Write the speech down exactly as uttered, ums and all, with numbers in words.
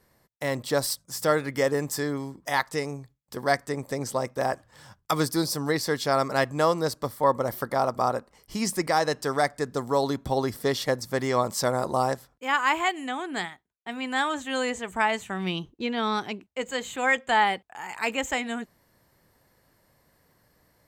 and just started to get into acting, directing, things like that. I was doing some research on him, and I'd known this before, but I forgot about it. He's the guy that directed the Roly-Poly Fish Heads video on Saturday Night Live. Yeah, I hadn't known that. I mean, that was really a surprise for me. You know, it's a short that I guess I know.